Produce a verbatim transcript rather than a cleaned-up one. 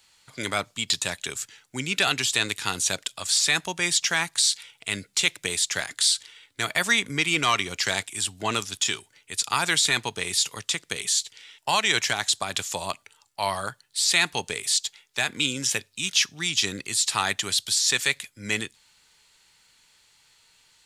Talking about Beat Detective, we need to understand the concept of sample-based tracks and tick-based tracks. Now, every MIDI and audio track is one of the two. It's either sample-based or tick-based. Audio tracks by default are sample-based. That means that each region is tied to a specific minute